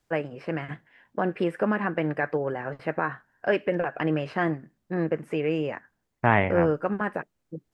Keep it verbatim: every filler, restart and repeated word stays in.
อะไรอย่างงี้ใช่ไหมวันพีซก็มาทำเป็นการ์ตูนแล้วใช่ป่ะเอ้ยเป็นแบบแอนิเมชันอืมเป็นซีรีส์อ่ะใช่เออครับก็มาจาก